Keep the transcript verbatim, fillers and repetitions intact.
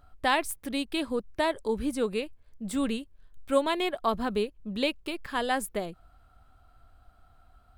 তার স্ত্রীকে হত্যার অভিযোগে জুরি, প্রমাণের অভাবে ব্লেককে খালাস দেয়।